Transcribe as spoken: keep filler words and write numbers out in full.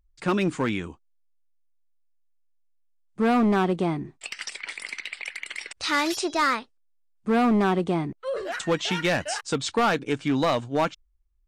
Coming for you. Bro, not again. Time to die. Bro, not again. That's what she gets. Subscribe if you love watching.